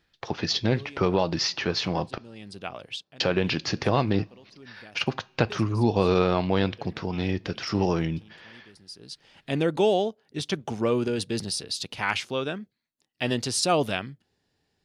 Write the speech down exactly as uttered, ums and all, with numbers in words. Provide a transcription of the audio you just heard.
professionnel, tu peux avoir des situations un peu challenge, et cetera. Mais je trouve que tu as toujours euh, un moyen de contourner, tu as toujours une... And their goal is to grow those businesses, to cash flow them, and then to sell them